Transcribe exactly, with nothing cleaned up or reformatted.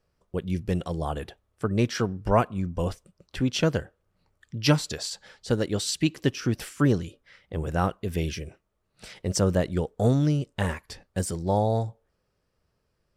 what you've been allotted, for nature brought you both to each other. Justice, so that you'll speak the truth freely and without evasion, and so that you'll only act as the law